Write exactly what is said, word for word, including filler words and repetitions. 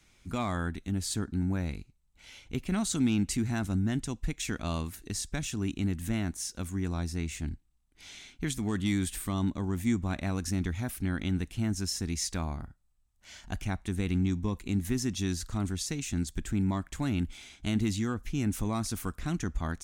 guard in a certain way. It can also mean to have a mental picture of, especially in advance of realization. Here's the word used from a review by Alexander Hefner in the Kansas City Star. A captivating new book envisages conversations between Mark Twain and his European philosopher counterparts